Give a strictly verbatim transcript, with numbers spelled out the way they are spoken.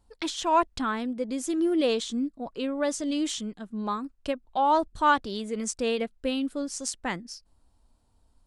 a short time, the dissimulation or irresolution of Monk kept all parties in a state of painful suspense.